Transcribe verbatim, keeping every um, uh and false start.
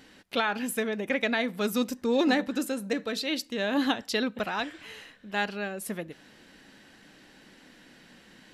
Clar, se vede. Cred că n-ai văzut tu, n-ai putut să-ți depășești acel prag, dar se vede.